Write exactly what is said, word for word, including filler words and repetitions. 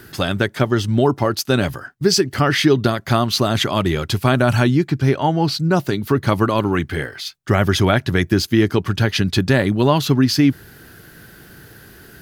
Plan that covers more parts than ever. Visit carshield.com slash audio to find out how you could pay almost nothing for covered auto repairs. Drivers who activate this vehicle protection today will also receive